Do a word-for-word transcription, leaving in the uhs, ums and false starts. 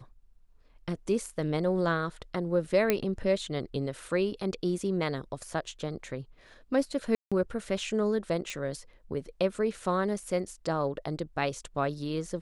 At this the men all laughed, and were very impertinent in the free and easy manner of such gentry, most of whom were professional adventurers, with every finer sense dulled and debased by years of